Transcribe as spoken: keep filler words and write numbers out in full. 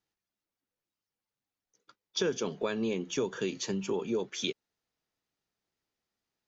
这种观念就可以称作诱骗。